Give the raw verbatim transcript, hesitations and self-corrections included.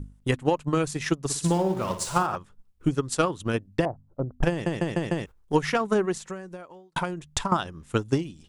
Yet what mercy should the small gods have, who themselves made death and pain? Or shall they restrain their old hound time for thee?